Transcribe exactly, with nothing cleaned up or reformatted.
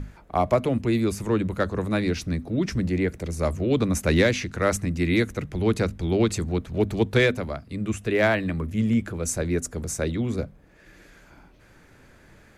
А потом появился вроде бы как уравновешенный Кучма, директор завода, настоящий красный директор, плоть от плоти вот, вот, вот этого индустриального великого Советского Союза.